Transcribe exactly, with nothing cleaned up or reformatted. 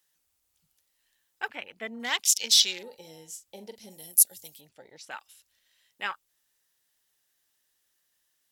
Okay, the next issue is independence or thinking for yourself. Now,